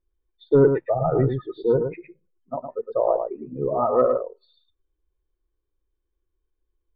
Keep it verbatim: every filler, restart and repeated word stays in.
Search bar is for searching, not for typing U R Ls.